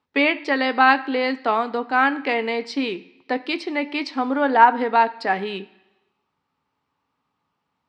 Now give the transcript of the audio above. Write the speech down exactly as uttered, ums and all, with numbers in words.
पेट चलयबाक लेल तँ दोकान कयने छी, तऽ किछु ने किछु हमरो लाभ हेबाक चाही।